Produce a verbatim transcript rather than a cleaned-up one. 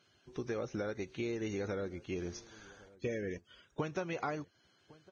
tú te vas a la hora que quieres, llegas a la hora que quieres. Chévere. Cuéntame algo